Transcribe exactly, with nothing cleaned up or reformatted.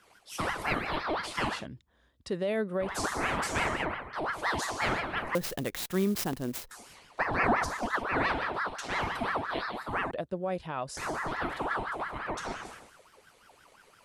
To their great and extreme sentence at the White House.